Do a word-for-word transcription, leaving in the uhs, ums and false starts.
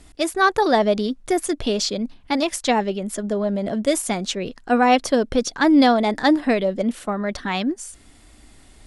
Is not the levity, dissipation, and extravagance of the women of this century arrived to a pitch unknown and unheard of in former times?